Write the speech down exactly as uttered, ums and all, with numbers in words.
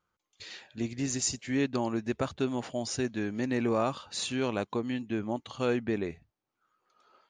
L'église est située dans le département français de Maine-et-Loire, sur la commune de Montreuil-Bellay.